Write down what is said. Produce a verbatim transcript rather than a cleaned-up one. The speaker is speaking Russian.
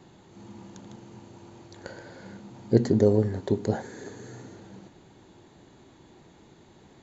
это довольно тупо